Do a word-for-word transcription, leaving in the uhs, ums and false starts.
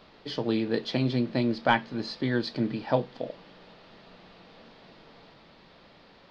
that changing things back to the spheres can be helpful.